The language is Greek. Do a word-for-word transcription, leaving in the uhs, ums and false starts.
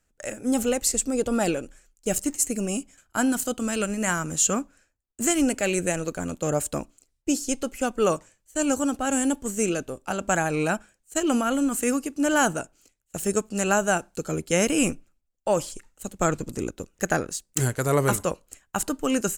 μια βλέψη, ας πούμε, για το μέλλον. Και αυτή τη στιγμή, αν αυτό το μέλλον είναι άμεσο, δεν είναι καλή ιδέα να το κάνω τώρα αυτό. Π.χ. το πιο απλό. Θέλω εγώ να πάρω ένα ποδήλατο, αλλά παράλληλα θέλω μάλλον να φύγω και από την Ελλάδα. Θα φύγω από την Ελλάδα το καλοκαίρι? Όχι. Θα το πάρω το ποδήλατο. Κατάλαβες? Ναι, καταλαβαίνω. Αυτό. Αυτό πολύ το,